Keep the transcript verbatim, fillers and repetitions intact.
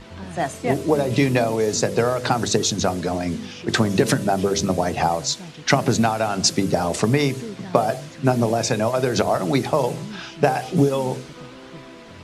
Yeah. What I do know is that there are conversations ongoing between different members in the White House. Trump is not on speed dial for me, but nonetheless, I know others are, and we hope that we'll